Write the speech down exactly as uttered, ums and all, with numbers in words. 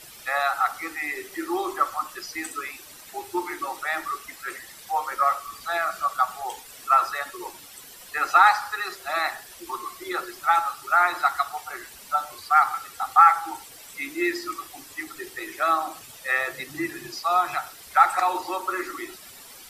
é, aquele dilúvio acontecido em outubro e novembro, que prejudicou o melhor processo, acabou trazendo desastres, né, em rodovias, estradas rurais, acabou prejudicando o safra de tabaco, início do cultivo de feijão, é, de milho e de soja, já causou prejuízo.